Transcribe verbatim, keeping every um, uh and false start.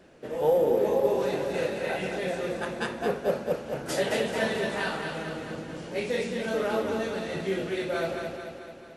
Oh. I just spent in the town. I just, you know, around with him and then you agree about